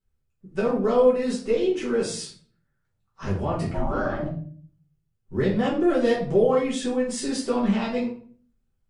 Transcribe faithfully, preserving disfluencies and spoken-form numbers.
The road is dangerous. I want to go on. Remember that boys who insist on having